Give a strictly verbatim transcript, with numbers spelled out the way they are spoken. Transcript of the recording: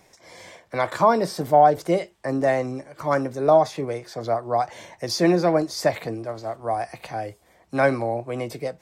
And I kind of survived it. And then kind of the last few weeks, I was like, right. As soon as I went second, I was like, right, okay, no more. We need to get